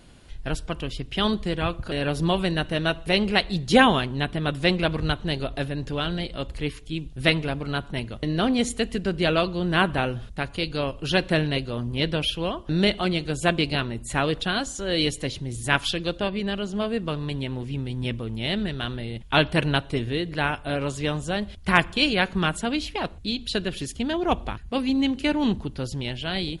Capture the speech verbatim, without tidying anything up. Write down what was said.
Rozpoczął się piąty rok rozmowy na temat węgla i działań na temat węgla brunatnego, ewentualnej odkrywki węgla brunatnego. No niestety do dialogu nadal takiego rzetelnego nie doszło. My o niego zabiegamy cały czas, jesteśmy zawsze gotowi na rozmowy, bo my nie mówimy nie, bo nie. My mamy alternatywy dla rozwiązań, takie jak ma cały świat i przede wszystkim Europa, bo w innym kierunku to zmierza i